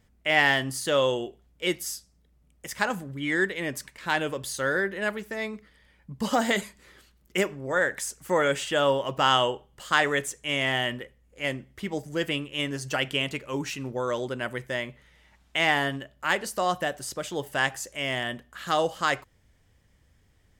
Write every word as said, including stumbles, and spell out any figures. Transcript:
And so it's it's kind of weird and it's kind of absurd and everything, but it works for a show about pirates and and people living in this gigantic ocean world and everything. And I just thought that the special effects and how high